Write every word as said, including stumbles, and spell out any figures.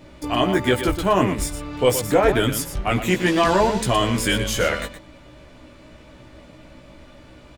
on the gift of tongues, plus guidance on keeping our own tongues in check.